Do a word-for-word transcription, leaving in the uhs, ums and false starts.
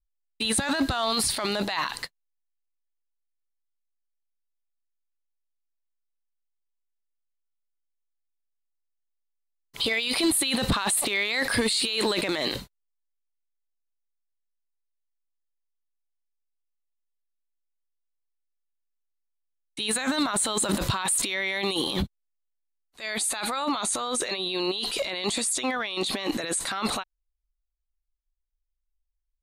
These are the bones from the back. Here you can see the posterior cruciate ligament. These are the muscles of the posterior knee. There are several muscles in a unique and interesting arrangement that is complex.